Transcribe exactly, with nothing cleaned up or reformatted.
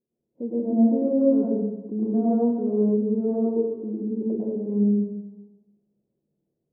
His nephew Cardistino Flaviano Chigi again